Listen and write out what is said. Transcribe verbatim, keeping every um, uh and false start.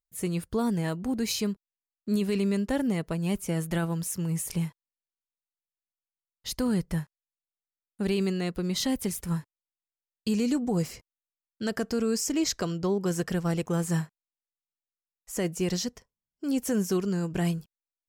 ни в планы о будущем, ни в элементарное понятие о здравом смысле. Что это? Временное помешательство? Или любовь, на которую слишком долго закрывали глаза? Содержит нецензурную брань.